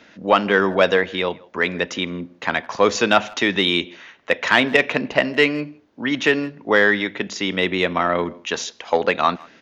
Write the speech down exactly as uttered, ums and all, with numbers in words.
wonder whether he'll bring the team kind of close enough to the the kind of contending region where you could see maybe Amaro just holding on.